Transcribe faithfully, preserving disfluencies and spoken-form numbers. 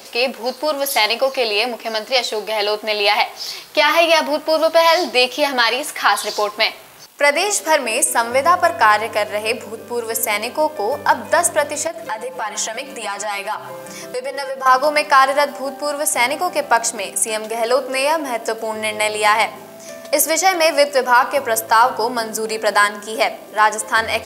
के भूतपूर्व सैनिकों के लिए मुख्यमंत्री अशोक गहलोत ने लिया है। क्या है यह भूतपूर्व पहल, देखिए हमारी इस खास रिपोर्ट में। प्रदेश भर में संविदा पर कार्य कर रहे भूतपूर्व सैनिकों को अब दस प्रतिशत अधिक पारिश्रमिक दिया जाएगा। विभिन्न विभागों में कार्यरत भूतपूर्व सैनिकों के पक्ष में सीएम गहलोत ने यह महत्वपूर्ण निर्णय लिया है। इस विषय में वित्त विभाग के प्रस्ताव को मंजूरी प्रदान की है। राजस्थान